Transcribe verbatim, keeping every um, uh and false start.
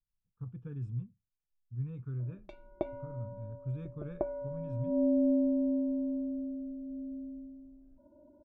kapitalizmin, Güney Kore'de pardon e, Kuzey Kore komünizmin